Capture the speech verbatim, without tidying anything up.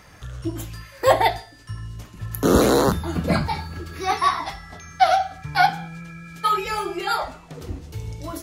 Yo, yo, yo! What's